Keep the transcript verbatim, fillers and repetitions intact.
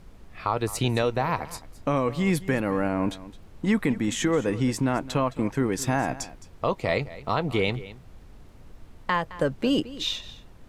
How does he know that? Oh, he's been around. You can be sure that he's not talking through his hat. Okay, I'm game. At the beach.